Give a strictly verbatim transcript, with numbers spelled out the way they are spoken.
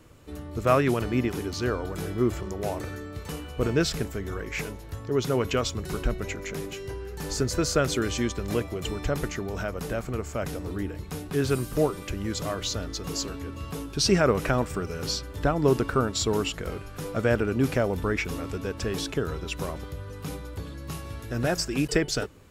The value went immediately to zero when removed from the water. But in this configuration, there was no adjustment for temperature change. Since this sensor is used in liquids where temperature will have a definite effect on the reading, it is important to use R sense in the circuit. To see how to account for this, download the current source code. I've added a new calibration method that takes care of this problem. And that's the E-Tape sensor.